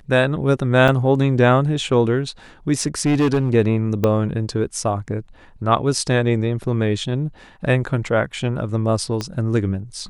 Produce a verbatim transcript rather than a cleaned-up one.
Then, with a man holding down his shoulders, we succeeded in getting the bone into its socket, notwithstanding the inflammation and contraction of the muscles and ligaments.